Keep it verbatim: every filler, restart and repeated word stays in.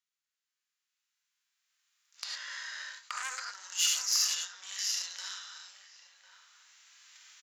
Как научиться мне всегда.